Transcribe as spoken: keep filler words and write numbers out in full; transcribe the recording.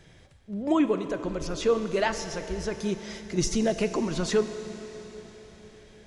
Muy bonita conversación, gracias a quien dice aquí, Cristina, qué conversación